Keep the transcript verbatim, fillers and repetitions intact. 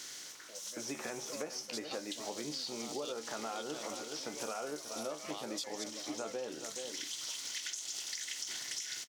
Sie grenzt westlich an die Provinzen Guadalcanal und zentral nördlich an die Provinz Isabel.